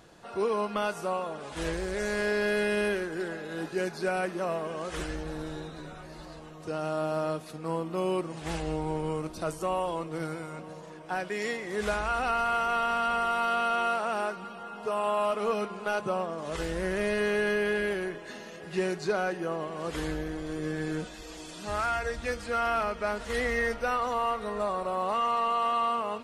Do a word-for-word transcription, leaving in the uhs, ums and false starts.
او مزاره جیاره دفن olur murtazanın eliyle darun nedare gece yari her gece bekide ağlaram